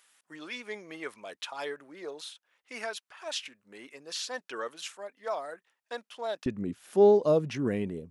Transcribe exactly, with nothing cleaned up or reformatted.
Relieving me of my tired wheels, he has pastured me in the center of his front yard and planted me full of geranium.